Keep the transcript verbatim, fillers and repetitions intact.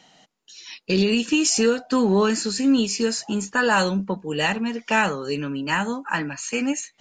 El edificio tuvo en sus inicios instalado un popular mercado denominado Almacenes